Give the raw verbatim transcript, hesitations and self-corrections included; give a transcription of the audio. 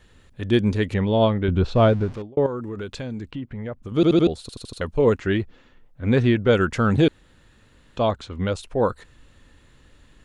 It didn't take him long to decide that the Lord would attend to keeping up the victuals of poetry, and that he had better turn his stocks of messed pork.